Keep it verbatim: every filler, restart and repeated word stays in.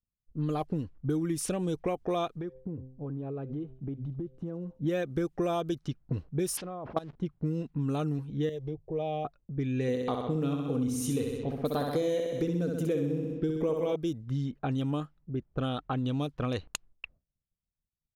mlaku be sram me kula-kula be ku oni alage be di be tião ye be kula be tiku be sram apan tiku mlanu ye be kula be le akuna oni sile opatake be na tilenu be kula-kula be di anyama be tra anyama trale